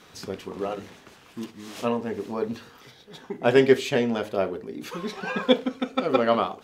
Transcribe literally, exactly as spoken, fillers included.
Switch would run. Mm-mm. I don't think it would. I think if Shane left, I would leave. I'd be like, I'm out.